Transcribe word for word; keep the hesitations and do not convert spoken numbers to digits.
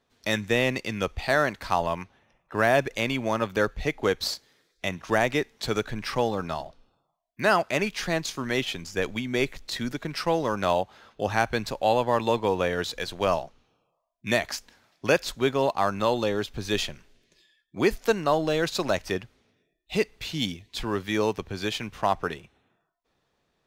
and then in the parent column, grab any one of their pick whips and drag it to the controller null. Now, any transformations that we make to the controller null will happen to all of our logo layers as well. Next, let's wiggle our null layer's position. With the null layer selected, hit P to reveal the position property.